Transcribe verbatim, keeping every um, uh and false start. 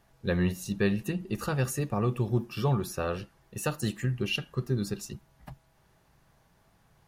La municipalité est traversée par l'autoroute Jean-Lesage et s'articule de chaque côté de celle-ci.